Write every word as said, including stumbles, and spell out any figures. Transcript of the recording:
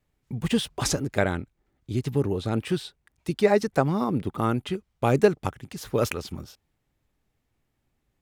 بہٕ چھس پسند کران ییٚتہ بہٕ روزان چھس تکیاز تمام دکان چھ پیدل پکنٕکس فٲصلس منٛز۔